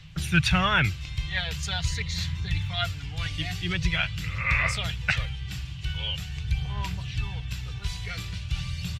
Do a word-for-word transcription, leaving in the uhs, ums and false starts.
What's the time? Yeah, it's uh, six thirty-five in the morning. You, you meant to go. Oh, sorry, sorry. Oh. Oh, I'm not sure, but let's go.